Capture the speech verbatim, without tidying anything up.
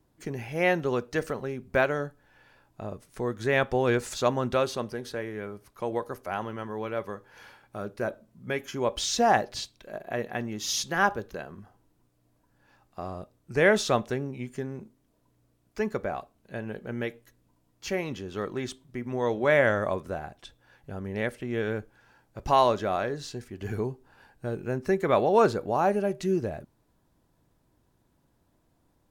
can handle it differently, better. Uh, for example, if someone does something, say a coworker, family member, whatever, uh, that makes you upset and, and you snap at them, uh, there's something you can think about and, and make changes, or at least be more aware of that. You know, I mean, after you apologize, if you do, uh, then think about, what was it? Why did I do that?